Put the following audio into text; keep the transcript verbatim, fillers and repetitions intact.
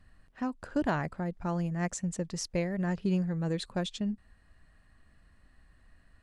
"How could I?" cried Polly in accents of despair, not heeding her mother's question.